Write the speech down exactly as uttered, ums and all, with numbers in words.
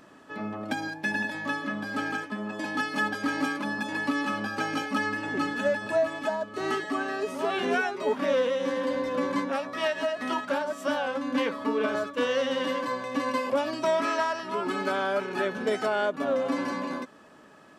Recuérdate pues, oiga mujer, al pie de tu casa me juraste, cuando la luna reflejaba